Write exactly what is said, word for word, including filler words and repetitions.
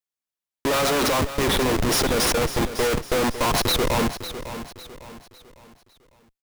Maslow's occupation is listed as self-employed, firm, processor,